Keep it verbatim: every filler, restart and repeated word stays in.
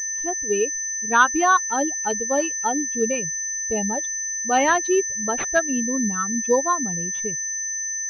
મુખ્યત્વે રાબિયા અલ અદવઈ અલ જુનૈદ તેમજ બયાજીદ બસ્તમીનું નામ જોવા મળે છે.